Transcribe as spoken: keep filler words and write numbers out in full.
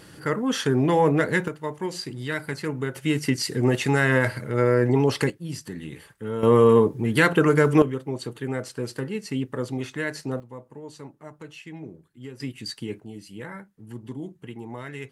Хороший, но на этот вопрос я хотел бы ответить, начиная э, немножко издали. Э, я предлагаю вновь вернуться в тринадцатое столетие и поразмышлять над вопросом, а почему языческие князья вдруг принимали